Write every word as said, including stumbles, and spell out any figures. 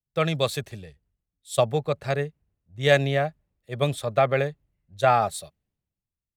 ତଣି ବସିଥିଲେ, ସବୁ କଥାରେ ଦିଆନିଆ ଏବଂ ସଦାବେଳେ, ଯା ଆସ ।